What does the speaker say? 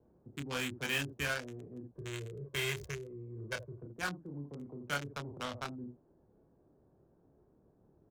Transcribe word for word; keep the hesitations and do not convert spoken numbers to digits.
tipo de diferencia entre E P S y lo que hace el Frente Amplio. Muy por el contrario, estamos trabajando